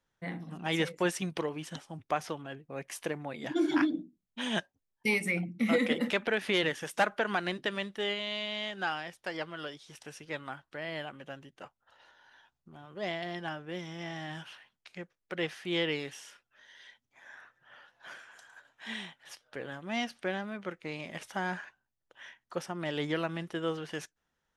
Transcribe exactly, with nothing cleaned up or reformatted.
Ahí Sí, sí. después improvisas un paso medio extremo y ya. Ah, Sí, sí. ok, ¿qué prefieres? ¿Estar permanentemente... No, esta ya me lo dijiste, así que no, espérame tantito. A ver, a ver, ¿qué prefieres? Espérame, espérame, porque esta cosa me leyó la mente dos veces.